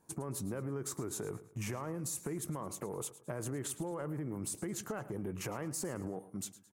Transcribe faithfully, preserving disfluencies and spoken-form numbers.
This month's Nebula exclusive, Giant Space Monsters, as we explore everything from space kraken to giant sandworms.